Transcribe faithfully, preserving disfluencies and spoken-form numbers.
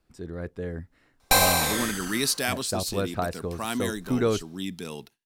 That's it right there. Um, they wanted to reestablish the city, but their primary goal was to rebuild